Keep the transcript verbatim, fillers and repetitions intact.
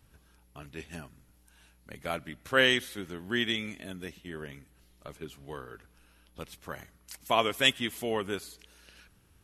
unto him. May God be praised through the reading and the hearing of his word. Let's pray. Father, thank you for this